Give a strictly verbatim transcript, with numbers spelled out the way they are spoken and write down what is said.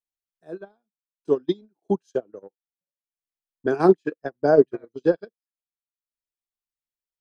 Ella Tolien Goedzalo. Men hangt ze er buiten, dat wil zeggen